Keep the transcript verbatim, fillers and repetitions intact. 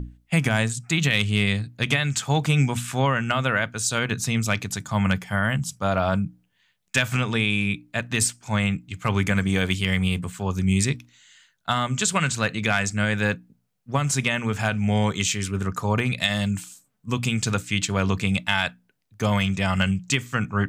Hey guys, D J here, again talking before another episode. It seems like it's a common occurrence, but uh, definitely at this point, you're probably going to be overhearing me before the music. Um, just wanted to let you guys know that once again, we've had more issues with recording, and f- looking to the future, we're looking at going down a different route